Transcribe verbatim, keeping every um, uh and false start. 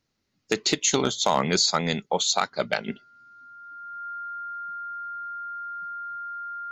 The titular song is sung in Osaka-ben.